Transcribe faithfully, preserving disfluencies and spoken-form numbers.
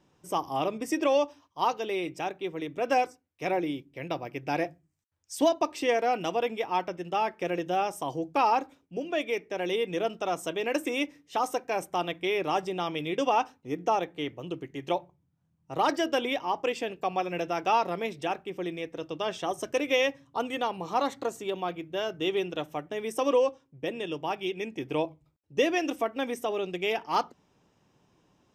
ಆರಂಭಿಸಿದ್ರು ಆಗಲೇ ಜಾರಕಿಹೊಳಿ ಬ್ರದರ್ಸ್ ಕೆರಳಿ ಕೆಂಡವಾಗಿದ್ದಾರೆ. ಸ್ವಪಕ್ಷೀಯರ ನವರಂಗಿ ಆಟದಿಂದ ಕೆರಳಿದ ಸಾಹುಕಾರ್ ಮುಂಬೈಗೆ ತೆರಳಿ ನಿರಂತರ ಸಭೆ ನಡೆಸಿ ಶಾಸಕ ಸ್ಥಾನಕ್ಕೆ ರಾಜೀನಾಮೆ ನೀಡುವ ನಿರ್ಧಾರಕ್ಕೆ ಬಂದು ಬಿಟ್ಟಿದ್ರು. ರಾಜ್ಯದಲ್ಲಿ ಆಪರೇಷನ್ ಕಮಲ ನಡೆದಾಗ ರಮೇಶ್ ಜಾರಕಿಹೊಳಿ ನೇತೃತ್ವದ ಶಾಸಕರಿಗೆ ಅಂದಿನ ಮಹಾರಾಷ್ಟ್ರ ಸಿಎಂ ಆಗಿದ್ದ ದೇವೇಂದ್ರ ಫಡ್ನವೀಸ್ ಅವರು ಬೆನ್ನೆಲುಬಾಗಿ ನಿಂತಿದ್ರು. ದೇವೇಂದ್ರ ಫಡ್ನವೀಸ್ ಅವರೊಂದಿಗೆ ಆತ್